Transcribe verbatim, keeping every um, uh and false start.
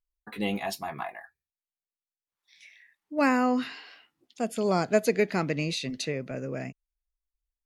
marketing as my minor. Wow. That's a lot. That's a good combination too, by the way.